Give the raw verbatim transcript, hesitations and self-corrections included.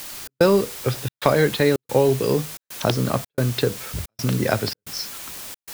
The bill of the fire-tailed orlbill has an upturned tip, as in the avocets.